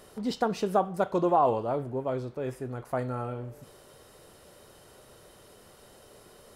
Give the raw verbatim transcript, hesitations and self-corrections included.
gdzieś tam się za, zakodowało, tak, w głowach, że to jest jednak fajna,